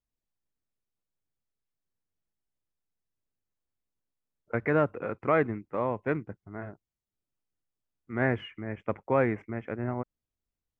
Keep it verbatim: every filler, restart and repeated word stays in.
ده كده ترايدنت، اه فهمتك تمام. ماشي ماشي، طب كويس، ماشي ادينا.